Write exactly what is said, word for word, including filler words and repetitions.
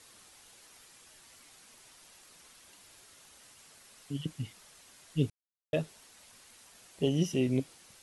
Oui, oui. T'as dit, c'est une...